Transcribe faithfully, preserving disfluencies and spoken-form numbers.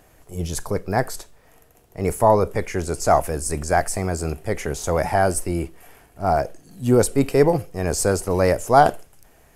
You just click next and you follow the pictures itself. It's the exact same as in the pictures. So it has the uh, U S B cable and it says to lay it flat.